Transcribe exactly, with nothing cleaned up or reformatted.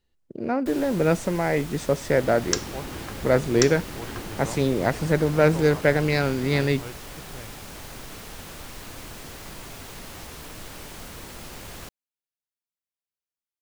Não de lembrança, mas de sociedade Onde, brasileira. onde em Portugal? Assim, a sociedade Não, brasileira não, pega a minha linha ali. mas que trem?